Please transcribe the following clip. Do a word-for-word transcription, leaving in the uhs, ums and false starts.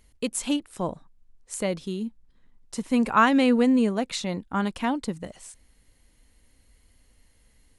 "It's hateful," said he, "to think I may win the election on account of this."